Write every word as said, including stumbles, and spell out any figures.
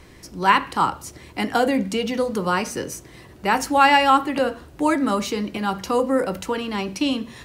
laptops, and other digital devices. That's why I authored a board motion in October of twenty nineteen